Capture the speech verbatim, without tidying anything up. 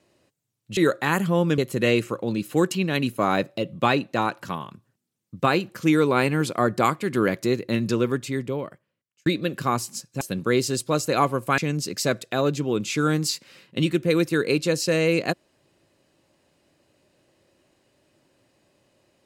You're at home and get today for only fourteen ninety-five at Byte dot com. Byte clear liners are doctor-directed and delivered to your door. Treatment costs less than braces, plus they offer functions, accept eligible insurance, and you could pay with your H S A.